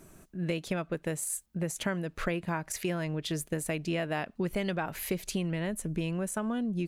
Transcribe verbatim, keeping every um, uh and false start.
they came up with this this term, the praecox feeling, which is this idea that within about fifteen minutes of being with someone, you